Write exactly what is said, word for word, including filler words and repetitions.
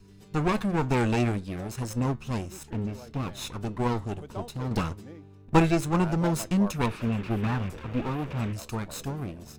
The record of their later years has no place in this sketch of the girlhood of Clotilda, but it is one of the most interesting and dramatic of the old-time historic stories.